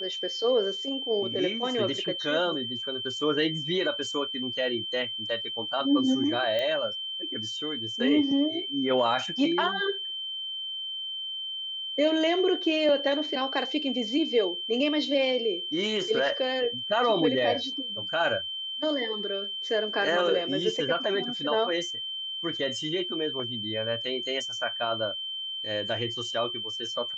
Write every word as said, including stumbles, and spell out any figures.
das pessoas, assim, com o Isso, telefone ou identificando, identificando pessoas, aí desvia da pessoa que não quer ter, não quer ter contato uhum. para sujar elas. Que absurdo isso aí. Uhum. E, e eu acho que... E, ah, eu lembro que até no final o cara fica invisível, ninguém mais vê ele. Isso, ele é. Fica, cara ou tipo, mulher? É o cara? Não lembro se era um cara ou uma mulher. Mas isso, exatamente, o final, final foi esse. Porque é desse jeito mesmo hoje em dia, né? Tem, tem essa sacada é, da rede social que você só